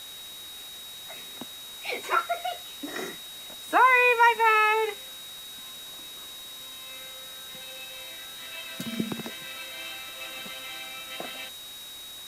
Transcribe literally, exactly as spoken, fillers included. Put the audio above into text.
Sorry, my bad.